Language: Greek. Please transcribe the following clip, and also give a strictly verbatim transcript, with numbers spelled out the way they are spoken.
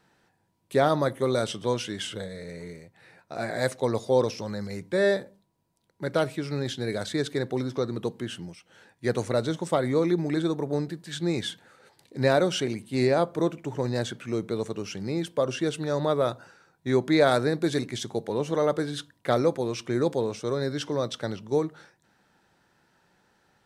και άμα κιόλας δώσεις ε, εύκολο χώρο στον ΕΜΕΙΤΕ, μετά αρχίζουν οι συνεργασίες και είναι πολύ δύσκολο αντιμετωπίσιμος. Για τον Φραντζέσκο Φαριόλι, μου λες για τον προπονητή της ΝΙΣ. Νεαρός σε ηλικία, πρώτη του χρονιά σε υψηλό επίπεδο φέτος η ΝΙΣ, παρουσίασε μια ομάδα η οποία δεν παίζει ελκυστικό ποδόσφαιρο, αλλά παίζει καλό ποδόσφαιρο, σκληρό ποδόσφαιρο, είναι δύσκολο να της κάνεις γκολ.